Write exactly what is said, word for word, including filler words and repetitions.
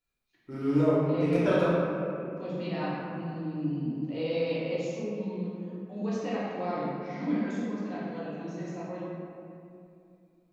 No, ¿de qué trata? Eh, pues mira, mm, eh, es un, un western actual. Bueno, no es un western actual, al final se desarrolla